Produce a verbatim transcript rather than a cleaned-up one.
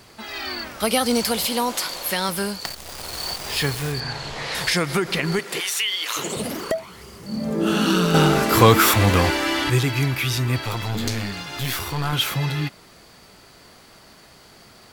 Regarde une étoile filante, fais un vœu. Je veux... Je veux qu'elle me désire. Ah, croque fondant. Des légumes cuisinés par bon Dieu. Du fromage fondu.